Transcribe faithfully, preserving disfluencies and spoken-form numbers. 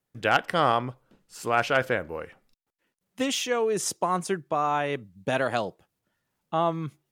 dot com slash iFanboy. This show is sponsored by BetterHelp. Um,